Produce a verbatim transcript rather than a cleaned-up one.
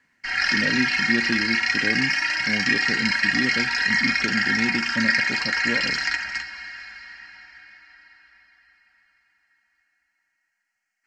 Spinelli studierte Jurisprudenz, promovierte im Zivilrecht und übte in Venedig seine Advokatur aus.